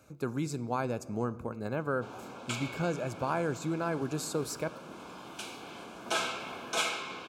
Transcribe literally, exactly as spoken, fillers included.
the reason why that's more important than ever is because as buyers, you and I, we're just so skeptical.